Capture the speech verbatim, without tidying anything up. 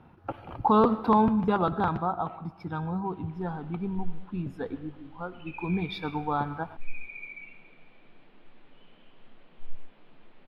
Col Tom Byabagamba akurikiranyweho ibyaha birimo gukwiza ibihuha bigomesha rubanda